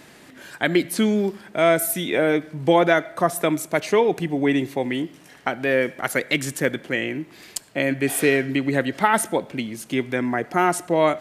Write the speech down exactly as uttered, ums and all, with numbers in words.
I meet two uh, see, uh, border customs patrol people waiting for me at the, as I exited the plane. And they said, may we have your passport, please? Give them my passport.